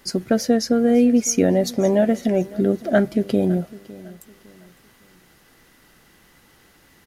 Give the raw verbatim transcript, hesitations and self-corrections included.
su proceso de divisiones menores en el club antioqueño.